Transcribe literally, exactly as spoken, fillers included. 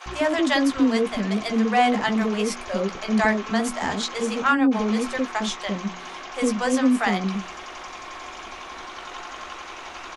The other gentleman with him, in the red under-waistcoat and dark mustache, is the Honorable Mister Crushton, his bosom friend,